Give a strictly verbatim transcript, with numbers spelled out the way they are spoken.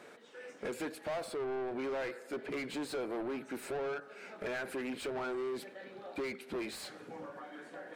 If it's possible, we like the pages of a week before and after each of one of these dates, please.